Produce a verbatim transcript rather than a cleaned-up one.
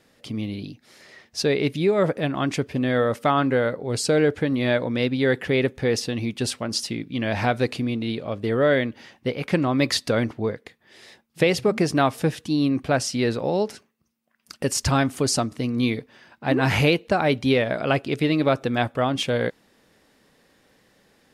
community. So if you are an entrepreneur or founder or solopreneur, or maybe you're a creative person who just wants to, you know, have the community of their own, the economics don't work. Facebook is now fifteen plus years old. It's time for something new. And I hate the idea, like if you think about the Matt Brown show,